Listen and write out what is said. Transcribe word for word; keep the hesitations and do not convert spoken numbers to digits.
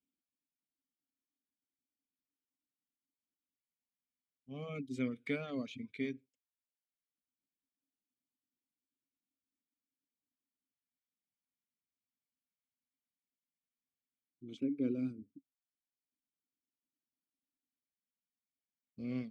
اه انت زملكاوي عشان كده. بشجع الاهلي. اه